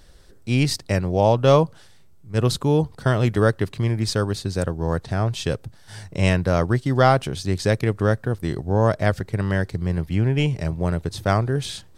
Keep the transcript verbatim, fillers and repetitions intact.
East and Waldo Middle School, currently Director of Community Services at Aurora Township. And uh, Ricky Rogers, the Executive Director of the Aurora African American Men of Unity and one of its founders.